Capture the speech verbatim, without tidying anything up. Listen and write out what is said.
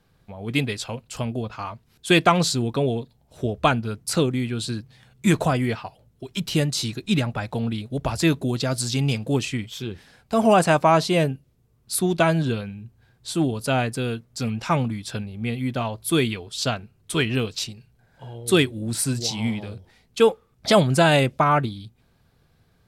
我一定得穿穿过它。所以当时我跟我伙伴的策略就是越快越好，我一天骑个一两百公里，我把这个国家直接碾过去。是，但后来才发现苏丹人是我在这整趟旅程里面遇到最友善、最热情、哦、最无私给予的。就像我们在巴黎